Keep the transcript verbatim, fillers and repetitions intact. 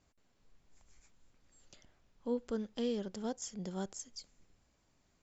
опэн эйр двадцать двадцать